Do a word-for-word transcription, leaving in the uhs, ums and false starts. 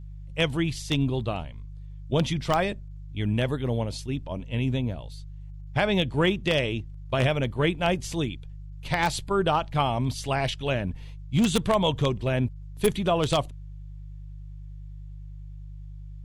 Every single dime. Once you try it, you're never going to want to sleep on anything else. Having a great day by having a great night's sleep. Casper.com slash Glenn. Use the promo code Glenn. fifty dollars off.